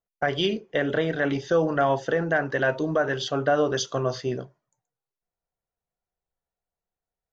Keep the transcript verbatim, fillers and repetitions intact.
Allí, el rey realizó una ofrenda ante la tumba del soldado desconocido.